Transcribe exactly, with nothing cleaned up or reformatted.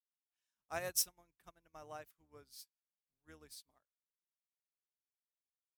I had someone come into my life who was really smart.